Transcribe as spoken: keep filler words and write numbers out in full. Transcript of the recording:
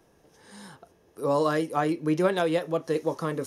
Well, I, I we don't know yet what the what kind of